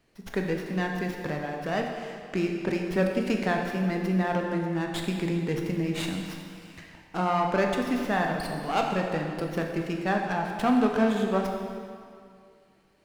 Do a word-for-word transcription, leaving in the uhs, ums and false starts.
destinácie sprevádzať pri, pri certifikácii medzinárodnej značky Green Destinations. Uh, prečo si sa rozhodla pre tento certifikát a v čom dokážeš vlastne